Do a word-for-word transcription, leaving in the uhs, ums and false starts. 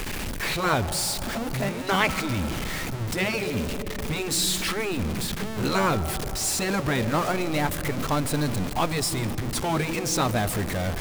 clubs, okay. nightly, daily, being streamed, loved, celebrated, not only in the African continent and obviously in Pretoria in South Africa,